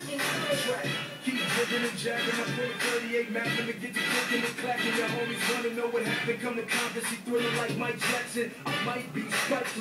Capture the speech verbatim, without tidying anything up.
Keep dripping and jagging, I pull a thirty-eight Magnum and get to clicking and clacking. Your homies wanna know what happened. Come to conference, he thriller like Mike Jackson. I might be spiked.